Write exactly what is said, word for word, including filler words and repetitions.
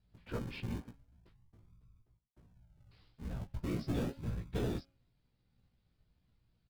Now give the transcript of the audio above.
drum sheet. Now please note when it goes